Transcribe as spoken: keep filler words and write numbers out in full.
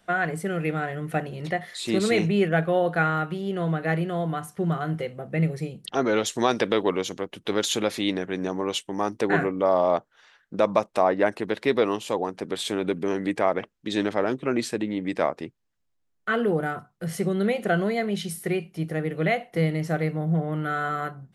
rimane, se non rimane non fa niente. Sì, Secondo me sì. birra, coca, vino, magari no, ma spumante va bene così. Vabbè, lo spumante poi quello soprattutto verso la fine, prendiamo lo spumante, quello Eh, là da battaglia, anche perché poi non so quante persone dobbiamo invitare. Bisogna fare anche una lista degli invitati. allora, secondo me tra noi amici stretti, tra virgolette, ne saremo una